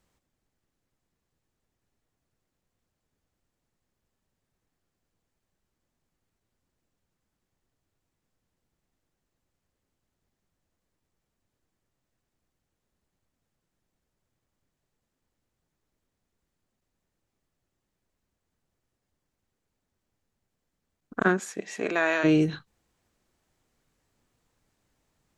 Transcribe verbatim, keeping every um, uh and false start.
Ah, sí, sí, la he oído.